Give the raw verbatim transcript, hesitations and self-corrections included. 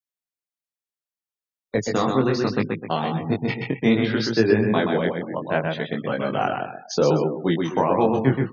It's, it's not, not really something, something I'm interested in. My wife would love to have chicken, but I know that. So we probably